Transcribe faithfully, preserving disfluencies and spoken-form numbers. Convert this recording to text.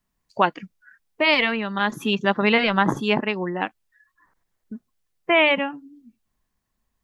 cuatro. Pero mi mamá sí, la familia de mi mamá sí es regular. Pero